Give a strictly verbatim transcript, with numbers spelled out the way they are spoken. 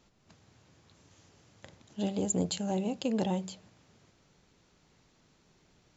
железный человек играть